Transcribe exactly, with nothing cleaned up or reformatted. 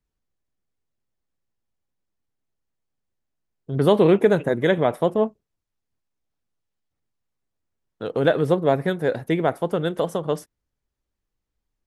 بالظبط. وغير كده انت هتجيلك بعد فتره. لا بالظبط، بعد كده انت هتيجي بعد فتره ان انت اصلا خلاص